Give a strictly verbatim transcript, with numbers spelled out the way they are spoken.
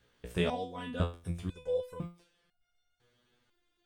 if they all lined up and threw the ball from